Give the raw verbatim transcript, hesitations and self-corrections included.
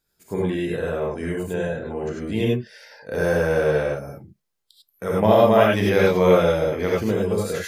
لكم لضيوفنا الموجودين. ما ما عندي غير غير بس